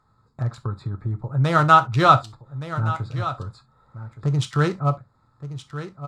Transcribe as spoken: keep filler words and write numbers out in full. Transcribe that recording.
experts here, people, and they are not just and they are not just experts. Mattress. They can straight up. They can straight up.